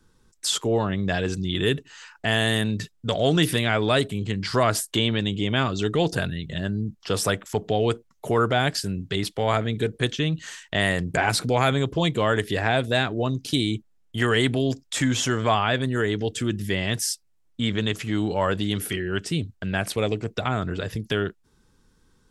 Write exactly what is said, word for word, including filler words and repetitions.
scoring that is needed. And the only thing I like and can trust game in and game out is their goaltending. And just like football with quarterbacks and baseball having good pitching and basketball having a point guard, if you have that one key, you're able to survive and you're able to advance even if you are the inferior team. And that's what I look at the Islanders. I think they're